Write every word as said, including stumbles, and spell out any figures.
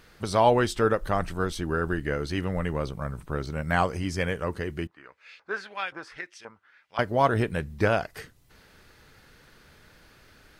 Has always stirred up controversy wherever he goes, even when he wasn't running for president. Now that he's in it, okay, big deal. This is why this hits him like water hitting a duck.